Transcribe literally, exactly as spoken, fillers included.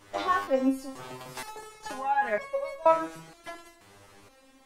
What happens to water?